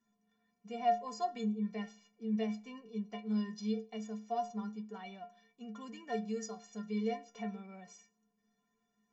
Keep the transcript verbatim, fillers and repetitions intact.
They have also been invest, investing in technology as a force multiplier, including the use of surveillance cameras.